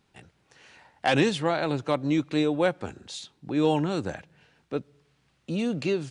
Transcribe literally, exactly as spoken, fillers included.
And Israel has got nuclear weapons. We all know that. But you give